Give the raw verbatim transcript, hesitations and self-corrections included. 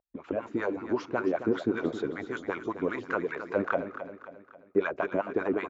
Francia en busca de hacerse de los servicios del futbolista del Stade. El atacante de